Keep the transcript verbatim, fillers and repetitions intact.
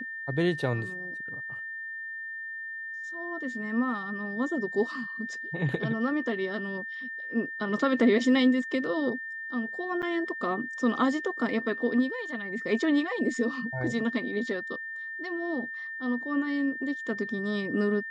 食べれちゃうんですね、あの、それは。そうですね。まあ、あの、わざとご飯をつあの、舐めたり、あの、うんあの、食べたりはしないんですけど、あの、口内炎とか、その味とか、やっぱりこう苦いじゃないですか。一応苦いんですよ。はい。口の中に入れちゃうと。でも、あの、口内炎できた時に塗る